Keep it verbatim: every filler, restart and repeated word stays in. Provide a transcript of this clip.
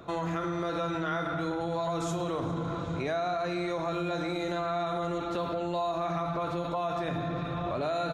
محمدًا عبده ورسوله يا أيها الذين آمنوا اتقوا الله حق تقاته ولا